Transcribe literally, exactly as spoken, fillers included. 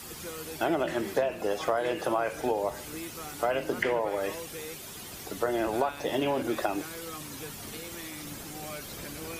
I'm going to embed this right into my floor, right at the doorway, to bring in luck to anyone who comes.